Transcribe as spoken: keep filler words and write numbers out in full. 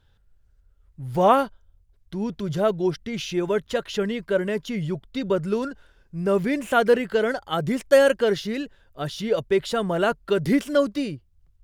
व्वा! तू तुझ्या गोष्टी शेवटच्या क्षणी करण्याची युक्ती बदलून नवीन सादरीकरण आधीच तयार करशील अशी अपेक्षा मला कधीच नव्हती.